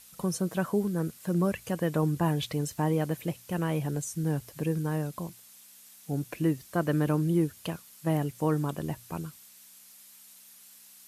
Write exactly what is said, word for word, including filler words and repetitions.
Koncentrationen förmörkade de bärnstensfärgade fläckarna i hennes nötbruna ögon. Hon plutade med de mjuka, välformade läpparna.